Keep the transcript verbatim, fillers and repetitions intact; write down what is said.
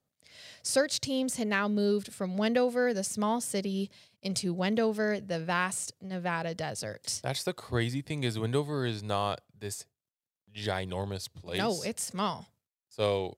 Search teams had now moved from Wendover, the small city, into Wendover, the vast Nevada desert. That's the crazy thing is Wendover is not this ginormous place. No, it's small. So